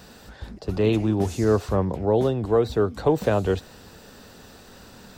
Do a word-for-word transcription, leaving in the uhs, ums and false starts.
Today we will hear from Roland Grosser co-founder